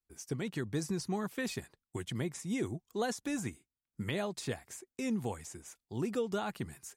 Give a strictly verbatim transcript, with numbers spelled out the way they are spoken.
is to make your business more efficient, which makes you less busy. Mail checks, invoices, legal documents,